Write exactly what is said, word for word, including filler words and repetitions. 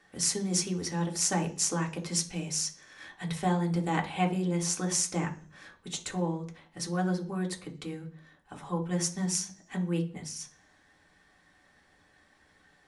As soon as he was out of sight, slackened his pace, and fell into that heavy, listless step which told, as well as words could do, of hopelessness and weakness.